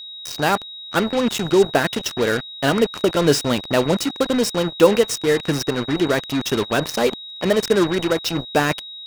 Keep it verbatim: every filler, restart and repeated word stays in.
Snap, I'm going to go back to Twitter, and I'm going to click on this link. Now, once you click on this link, don't get scared because it's going to redirect you to the website, and then it's going to redirect you back